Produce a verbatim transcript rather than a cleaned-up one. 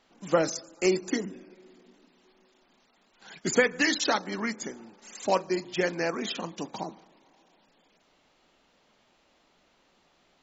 verse eighteen. He said, this shall be written for the generation to come.